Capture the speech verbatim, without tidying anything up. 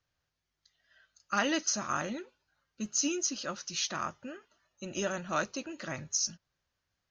Alle Zahlen beziehen sich auf die Staaten in ihren heutigen Grenzen.